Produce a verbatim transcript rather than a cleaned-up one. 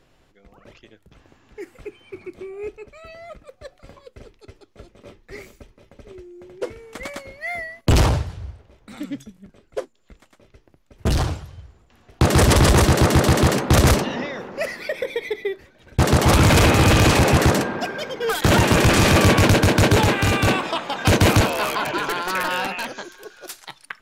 Go kid.